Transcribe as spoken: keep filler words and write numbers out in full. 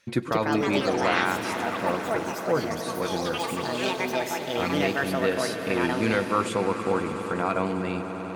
To To probably probably be be the the last last of of the recordings for recordings for the Nurse Mule. I'm making this a I'm making universal this recording for a not only universal recording for not only